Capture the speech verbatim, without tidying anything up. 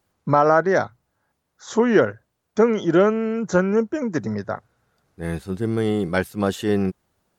말라리아, 수열 등 이런 전염병들입니다. 네, 선생님이 말씀하신